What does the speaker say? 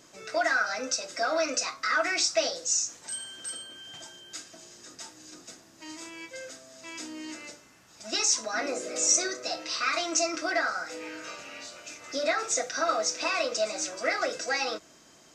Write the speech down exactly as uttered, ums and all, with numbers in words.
and put on to go into outer space. This one is the suit that Paddington put on. You don't suppose Paddington is really planning